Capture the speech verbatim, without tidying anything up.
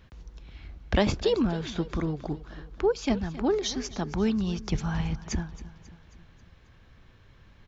Прости мою супругу, пусть она больше с тобой не издевается.